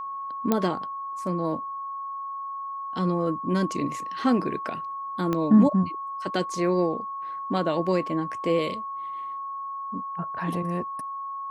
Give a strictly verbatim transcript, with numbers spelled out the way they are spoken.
まだ、その、あの、なんていうんです、ハングルか。あの、文うんうん。字の形をまだ覚えてなくて、わかる。